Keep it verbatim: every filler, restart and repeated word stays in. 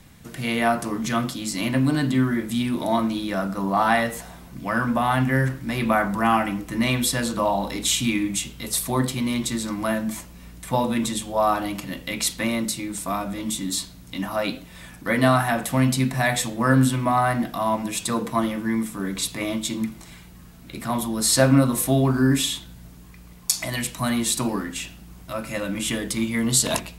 Hey Outdoor Junkies, and I'm going to do a review on the uh, Goliath worm binder made by Browning. The name says it all. It's huge. It's fourteen inches in length, twelve inches wide, and can expand to five inches in height. Right now I have twenty-two packs of worms in mine. Um, there's still plenty of room for expansion. It comes with seven of the folders, and there's plenty of storage. Okay, let me show it to you here in a sec.